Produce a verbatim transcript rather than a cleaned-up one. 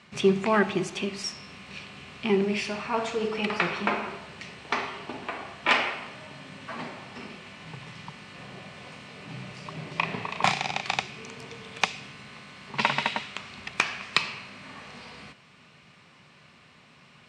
four pins tips, and we show how to equip the pin.